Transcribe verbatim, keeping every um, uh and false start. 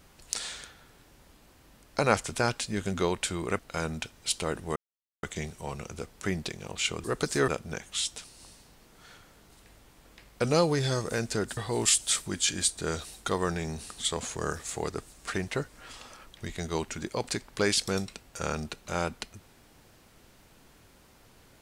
And after that, you can go to and start working on the printing. I'll show Repetio that next. And now we have entered host, which is the governing software for the printer. We can go to the object placement and add